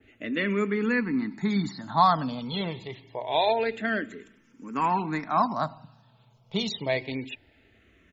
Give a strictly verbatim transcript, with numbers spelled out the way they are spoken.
And then we'll be living in peace and harmony and unity for all eternity with all the other peacemaking